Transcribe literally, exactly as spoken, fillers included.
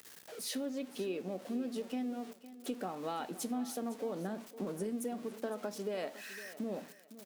正直もうこの受験の期間は一番下の子なもう全然ほったらかしで、も